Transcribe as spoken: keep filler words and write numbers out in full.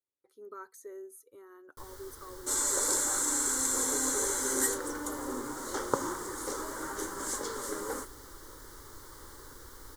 checking boxes and always, always.